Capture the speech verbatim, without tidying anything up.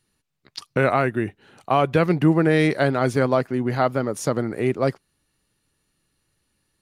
I, I agree. Uh, Devin Duvernay and Isaiah Likely, we have them at seven and eight. Like